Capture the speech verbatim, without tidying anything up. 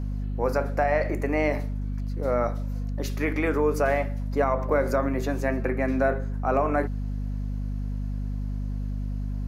हो सकता है इतने स्ट्रिक्टली रूल्स आए कि आपको एग्जामिनेशन सेंटर के अंदर अलाउ ना